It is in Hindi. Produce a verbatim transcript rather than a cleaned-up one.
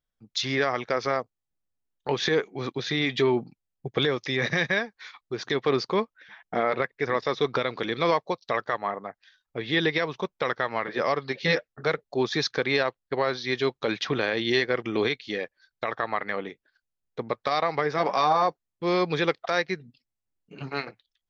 जीरा हल्का सा, उसे उ, उसी जो उपले होती है उसके ऊपर उसको अ, रख के थोड़ा सा उसको गर्म कर लिया, मतलब आपको तड़का मारना है। और ये लेके आप उसको तड़का मार दीजिए। और देखिए, अगर कोशिश करिए, आपके पास ये जो कलछुल है ये अगर लोहे की है तड़का मारने वाली, तो बता रहा हूँ भाई साहब आप, मुझे लगता है कि हम्म,